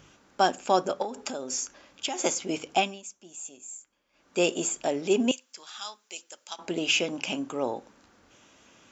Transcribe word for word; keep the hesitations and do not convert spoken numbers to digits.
But for the otters, just as with any species, there is a limit to how big the population can grow.